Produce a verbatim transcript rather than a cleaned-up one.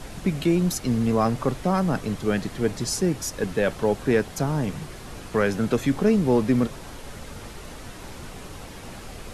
Epic Games in Milan Cortana in twenty twenty-six at the appropriate time. President of Ukraine Volodymyr